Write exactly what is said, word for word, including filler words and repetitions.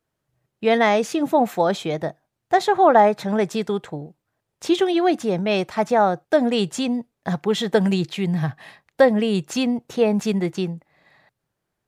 原来信奉佛学的，但是后来成了基督徒。其中一位姐妹，她叫邓丽金啊，不是邓丽君啊，邓丽金，天津的金。